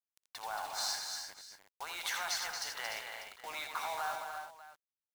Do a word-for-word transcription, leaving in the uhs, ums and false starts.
dwells. Will you trust him today? Will you call out